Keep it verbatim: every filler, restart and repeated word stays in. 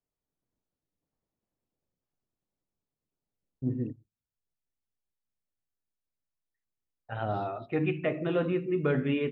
हम्म। हाँ, क्योंकि टेक्नोलॉजी इतनी बढ़ रही है,